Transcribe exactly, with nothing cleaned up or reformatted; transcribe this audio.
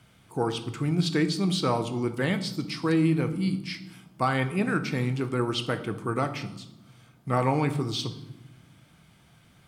Of course, between the states themselves will advance the trade of each by an interchange of their respective productions, not only for the